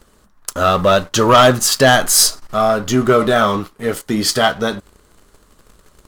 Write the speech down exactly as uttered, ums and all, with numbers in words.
Uh, but derived stats uh, do go down if the stat that